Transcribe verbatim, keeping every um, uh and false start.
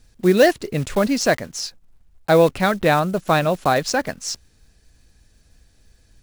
We lift in twenty seconds. I will count down the final five seconds.